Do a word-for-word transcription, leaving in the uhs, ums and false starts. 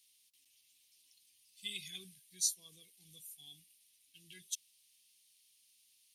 He helped his father on the farm and did chores.